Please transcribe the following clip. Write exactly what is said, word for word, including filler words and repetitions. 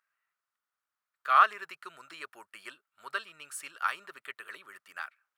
காலிறுதிக்கு முந்தைய போட்டியில் முதல் இன்னிங்ஸில் ஐந்து விக்கெட்டுகளை வீழ்த்தினார்.